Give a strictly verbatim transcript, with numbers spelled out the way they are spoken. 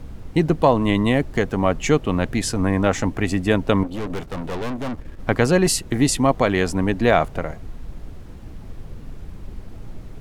и дополнения к этому отчету, написанные нашим президентом Гилбертом де Лонгом, оказались весьма полезными для автора.